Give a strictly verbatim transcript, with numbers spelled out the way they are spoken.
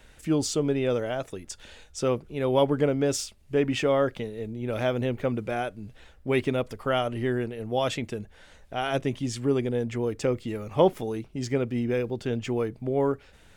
fuels so many other athletes. So, you know, while we're going to miss Baby Shark and, and, you know, having him come to bat and waking up the crowd here in, in Washington, I think he's really going to enjoy Tokyo, and hopefully he's going to be able to enjoy more